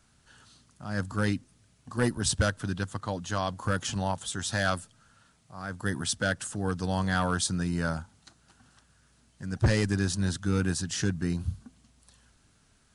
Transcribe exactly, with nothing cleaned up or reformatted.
I have great, great respect for the difficult job correctional officers have. I have great respect for the long hours and the uh, and the pay that isn't as good as it should be.